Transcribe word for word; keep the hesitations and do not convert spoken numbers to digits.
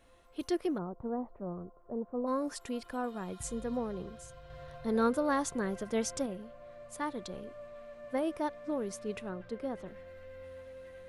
He took him out to restaurants and for long streetcar rides in the mornings, and on the last night of their stay, Saturday, they got gloriously drunk together.